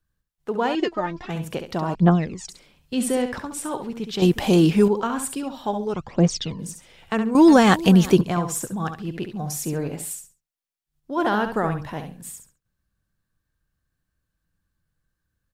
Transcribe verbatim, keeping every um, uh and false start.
The way that growing pains get diagnosed is a consult with your G P, who will ask you a whole lot of questions and rule out anything else that might be a bit more serious. What are growing pains?